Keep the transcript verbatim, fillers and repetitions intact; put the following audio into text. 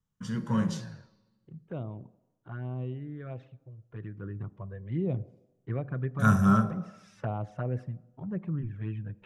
Te conte. Então, aí eu acho que com o período ali da pandemia, eu acabei parando para Aham. pensar, sabe assim, onde é que eu me vejo daqui